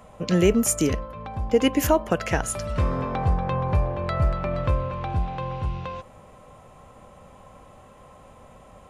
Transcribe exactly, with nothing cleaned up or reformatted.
und Lebensstil, der D P V-Podcast.